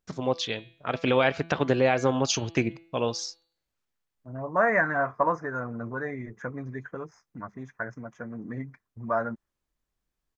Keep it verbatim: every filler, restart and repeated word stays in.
في ماتش يعني، عارف اللي هو عرفت تاخد اللي هي عايزاه من ماتش وتجري خلاص. انا والله يعني خلاص كده بالنسبه لي الشامبيونز ليج خلص، ما فيش حاجه اسمها تشامبيونز ليج بعد